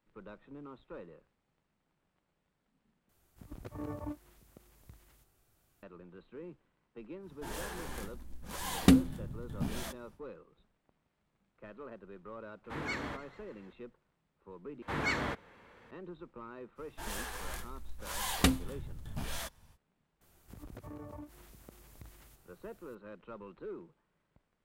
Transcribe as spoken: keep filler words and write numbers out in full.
production in Australia. Cattle industry begins with Dudley Phillips, first settlers of New South Wales. Cattle had to be brought out to Richmond by sailing ship for breeding and to supply fresh meat for a half-starved population. The settlers had trouble too.